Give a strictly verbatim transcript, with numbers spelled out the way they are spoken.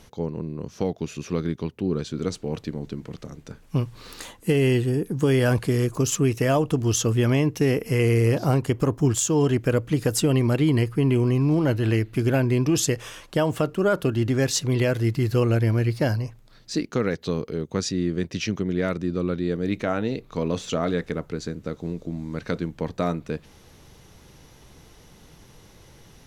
con un focus sull'agricoltura e sui trasporti molto importante. Mm. E voi anche costruite autobus ovviamente e anche propulsori per applicazioni marine, quindi un, in una delle più grandi industrie che ha un fatturato di diversi miliardi di dollari americani. Sì, corretto, eh, quasi venticinque miliardi di dollari americani, con l'Australia che rappresenta comunque un mercato importante.